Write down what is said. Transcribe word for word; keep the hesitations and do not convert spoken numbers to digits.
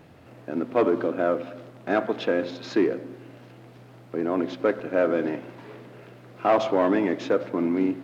and the public will have ample chance to see it. We don't expect to have any housewarming except when we